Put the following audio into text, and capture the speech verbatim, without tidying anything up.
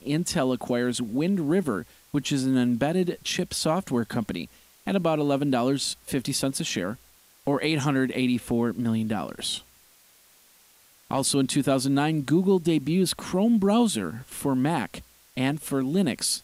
Intel acquires Wind River, which is an embedded chip software company, at about eleven dollars and fifty cents a share, or eight hundred eighty-four million dollars. Also in two thousand nine, Google debuts Chrome browser for Mac and for Linux